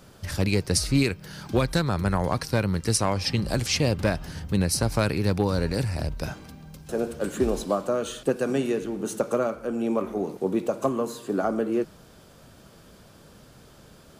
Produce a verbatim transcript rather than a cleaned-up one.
خلية تسفير، وتم منع أكثر من تسعة وعشرين ألف شاب من السفر إلى بؤر الإرهاب. سنة ألفين وسبعة عشر تتميز باستقرار أمني ملحوظ وبتقلص في العمليات